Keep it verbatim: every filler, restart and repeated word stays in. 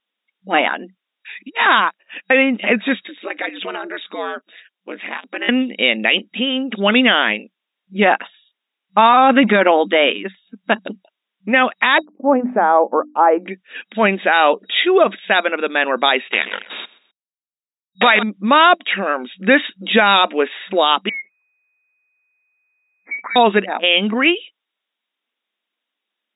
plan. Yeah. I mean, it's just it's like, I just want to underscore what's happening in nineteen twenty-nine. Yes. Ah, the good old days. Now, Ag points out, or Ig points out, two of seven of the men were bystanders. By mob terms, this job was sloppy. He calls it angry.